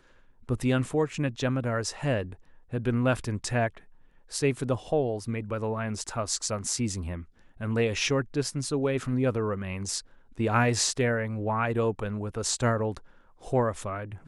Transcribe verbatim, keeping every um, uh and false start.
but the unfortunate Jemadar's head had been left intact, save for the holes made by the lion's tusks on seizing him, and lay a short distance away from the other remains, the eyes staring wide open with a startled, horrified,